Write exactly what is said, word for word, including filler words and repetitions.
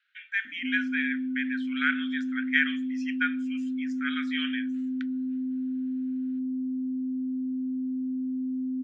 Miles de venezolanos y extranjeros visitan sus instalaciones.